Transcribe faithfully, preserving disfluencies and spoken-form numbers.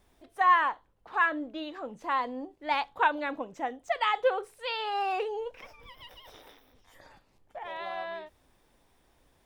จากความดีของฉันและความงามของฉันชนะทุกสิ่ง